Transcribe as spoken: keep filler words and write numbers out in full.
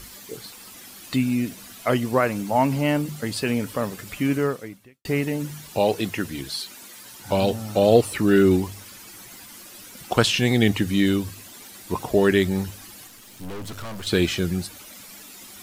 Yes. Do you are you writing longhand? Are you sitting in front of a computer? Are you dictating? All interviews, all ah. all through questioning and interview, recording loads of conversations,